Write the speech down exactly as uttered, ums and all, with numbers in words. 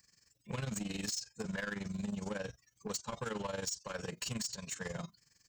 One of these, the Merry Minuet, was popularized by the Kingston Trio.